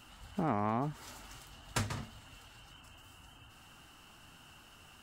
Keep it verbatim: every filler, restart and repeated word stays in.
Aww.